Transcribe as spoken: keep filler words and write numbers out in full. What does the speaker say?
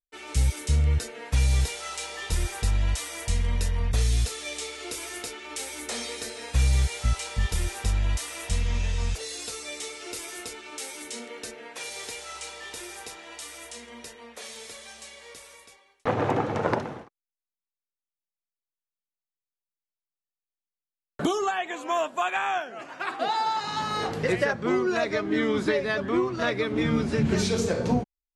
Bootleggers, motherfucker! It's that bootlegger music, that bootlegger music. It's just that boot.